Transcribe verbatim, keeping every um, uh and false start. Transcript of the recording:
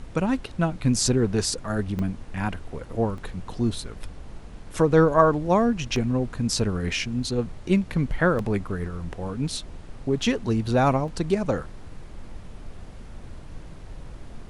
But I cannot consider this argument adequate or conclusive, for there are large general considerations of incomparably greater importance, which it leaves out altogether.